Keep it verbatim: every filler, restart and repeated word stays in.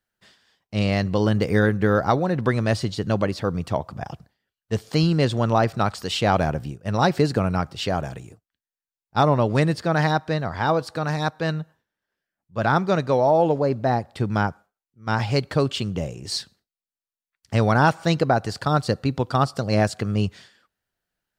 and Belinda Arender, I wanted to bring a message that nobody's heard me talk about. The theme is when life knocks the shout out of you, and life is going to knock the shout out of you. I don't know when it's going to happen or how it's going to happen, but I'm going to go all the way back to my, my head coaching days. And when I think about this concept, people constantly asking me,